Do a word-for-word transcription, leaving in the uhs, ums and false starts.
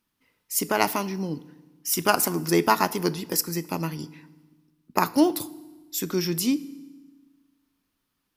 C'est pas la fin du monde. C'est pas, ça, vous n'avez pas raté votre vie parce que vous n'êtes pas marié. Par contre, ce que je dis,